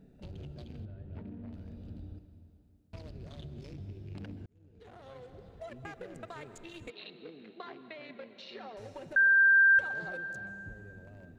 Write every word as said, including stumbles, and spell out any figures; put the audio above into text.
What happened to my T V? My favorite show was a...